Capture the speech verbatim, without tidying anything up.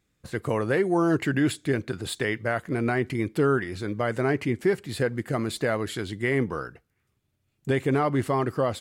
Dakota. They were introduced into the state back in the nineteen thirties, and by the nineteen fifties had become established as a game bird. They can now be found across